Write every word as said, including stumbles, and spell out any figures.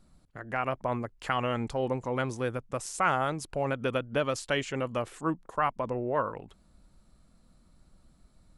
I got up on the counter and told Uncle Emsley that the signs pointed to the devastation of the fruit crop of the world.